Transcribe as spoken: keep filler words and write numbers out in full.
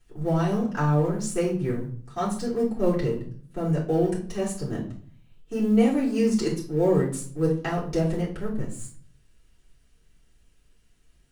While our Savior constantly quoted from the Old Testament, he never used its words without definite purpose.